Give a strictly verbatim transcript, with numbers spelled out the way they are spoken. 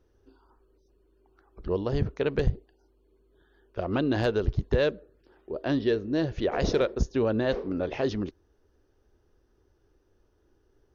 قلت والله فكرة باهي. فعملنا هذا الكتاب وأنجزناه في عشر اسطوانات من الحجم